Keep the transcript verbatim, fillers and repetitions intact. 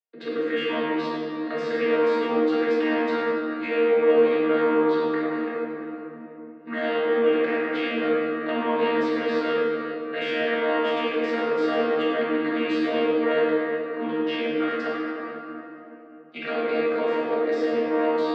You can't get coffee like this anywhere else.